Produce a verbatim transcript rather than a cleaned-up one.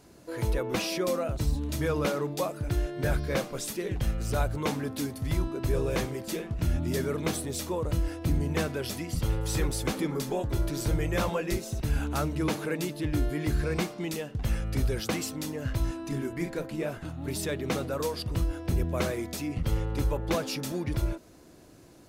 Хотя бы еще раз. Белая рубаха, мягкая постель, за окном летует вьюга, белая метель. Я вернусь не скоро, ты меня дождись. Всем святым и Богу ты за меня молись. Ангелу-хранителю вели хранить меня. Ты дождись меня, ты люби, как я. Присядем на дорожку, мне пора идти. Ты поплачь, и будет